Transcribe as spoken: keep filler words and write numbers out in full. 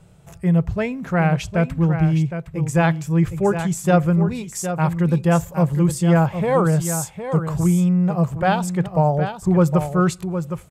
in a plane crash plane that will crash be that will exactly be forty-seven, forty-seven weeks after the death of Lucia Harris, the queen of basketball, who was the first who was the